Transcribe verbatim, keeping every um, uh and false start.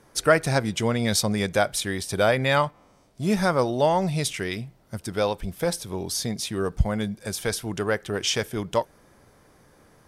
It's great to have you joining us on the Adapt series today. Now, you have a long history of developing festivals since you were appointed as Festival Director at Sheffield.